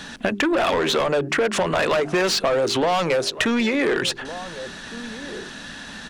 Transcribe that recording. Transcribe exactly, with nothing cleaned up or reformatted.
And two hours on a dreadful night like this are as long as two years.